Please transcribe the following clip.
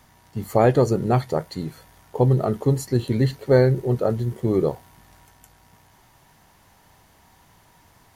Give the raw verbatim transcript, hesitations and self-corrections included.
Die Falter sind nachtaktiv, kommen an künstliche Lichtquellen und an den Köder.